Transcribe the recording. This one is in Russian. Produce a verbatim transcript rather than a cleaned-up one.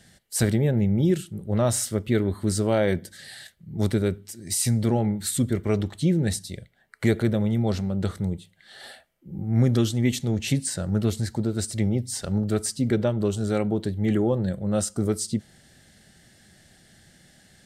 современный мир у нас, во-первых, вызывает вот этот синдром суперпродуктивности, когда мы не можем отдохнуть. Мы должны вечно учиться, мы должны куда-то стремиться. Мы к двадцати годам должны заработать миллионы. У нас к двадцати